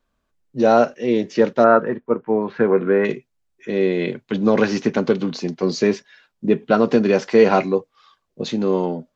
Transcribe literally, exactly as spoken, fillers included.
Ya eh, en cierta edad el cuerpo se vuelve, eh, pues no resiste tanto el dulce, entonces de plano tendrías que dejarlo, o si no